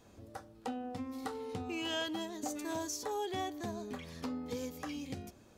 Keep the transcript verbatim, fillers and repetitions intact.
Y en esta soledad pedirte